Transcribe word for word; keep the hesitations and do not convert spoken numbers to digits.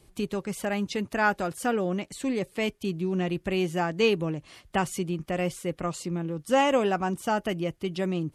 che sarà incentrato al Salone sugli effetti di una ripresa debole, tassi di interesse prossimi allo zero e l'avanzata di atteggiamenti